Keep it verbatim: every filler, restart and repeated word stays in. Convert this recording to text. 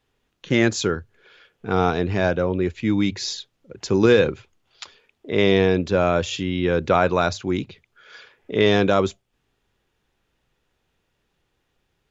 cancer uh, and had only a few weeks to live. And uh, she uh, died last week. And I was